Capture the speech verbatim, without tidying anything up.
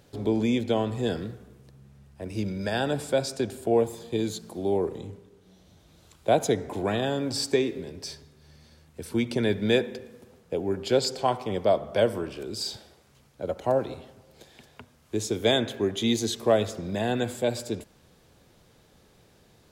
believed on him, and he manifested forth his glory. That's a grand statement. If we can admit that we're just talking about beverages at a party, this event where Jesus Christ manifested